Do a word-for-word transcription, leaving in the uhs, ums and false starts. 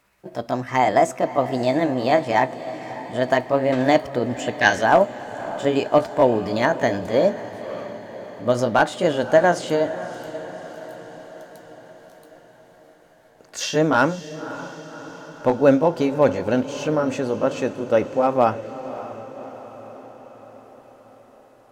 To tą H L S-kę powinienem mijać jak, że tak powiem, Neptun przykazał, czyli od południa, tędy, bo zobaczcie, że teraz się trzymam po głębokiej wodzie, wręcz trzymam się, zobaczcie, tutaj pława